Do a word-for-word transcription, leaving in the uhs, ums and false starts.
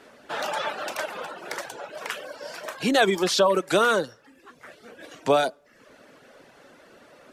He never even showed a gun. But